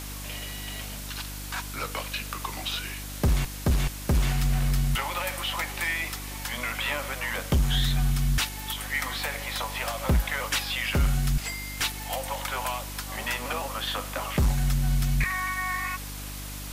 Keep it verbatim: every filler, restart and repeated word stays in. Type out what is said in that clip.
La partie peut commencer. Je voudrais vous souhaiter une bienvenue à tous. Celui ou celle qui sortira vainqueur des six jeux remportera une énorme somme d'argent.